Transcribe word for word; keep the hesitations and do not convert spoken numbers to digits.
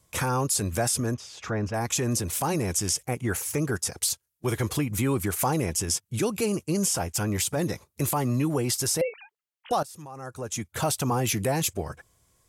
Accounts, investments, transactions, and finances at your fingertips. With a complete view of your finances, you'll gain insights on your spending and find new ways to save. Plus, Monarch lets you customize your dashboard.